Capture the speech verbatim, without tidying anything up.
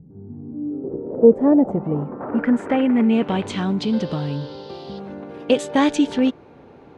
Alternatively, you can stay in the nearby town Jindabyne. It's thirty-three